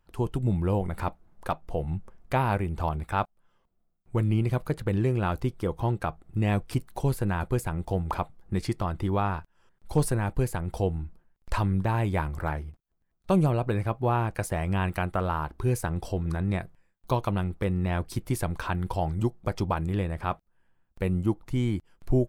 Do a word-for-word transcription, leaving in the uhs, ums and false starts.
ทั่วทุกมุมโลกนะครับกับผมก้ารินทร์นะครับวันนี้นะครับก็จะเป็นเรื่องราวที่เกี่ยวข้องกับแนวคิดโฆษณาเพื่อสังคมครับในชื่อตอนที่ว่าโฆษณาเพื่อสังคมทำได้อย่างไรต้องยอมรับเลยนะครับว่ากระแสงานการตลาดเพื่อสังคมนั้นเนี่ยก็กำลังเป็นแนวคิดที่สำคัญของยุคปัจจุบันนี้เลยนะครับเป็นยุคที่ผู้